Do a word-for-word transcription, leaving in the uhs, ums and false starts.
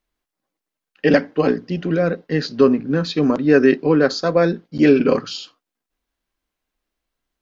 El actual titular es Don Ignacio María de Olazábal y Elorz.